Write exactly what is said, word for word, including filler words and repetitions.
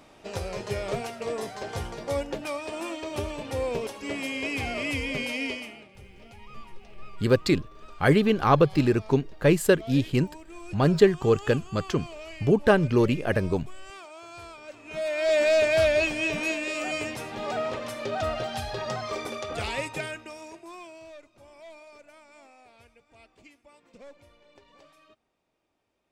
இவற்றில் அழிவின் ஆபத்தில் இருக்கும் கைசர் இ ஹிந்த், மஞ்சள் கோர்கன் மற்றும் பூட்டான் குளோரி அடங்கும்.